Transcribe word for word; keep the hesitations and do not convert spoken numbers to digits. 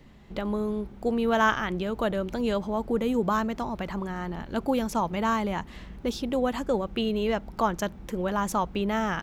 แต่มึงกูมีเวลาอ่านเยอะกว่าเดิมตั้งเยอะเพราะว่ากูได้อยู่บ้านไม่ต้องออกไปทำงานอะแล้วกูยังสอบไม่ได้เลยอะเลยคิดดูว่าถ้าเกิดว่าปีนี้แบบก่อนจะถึงเวลาสอบปีหน้า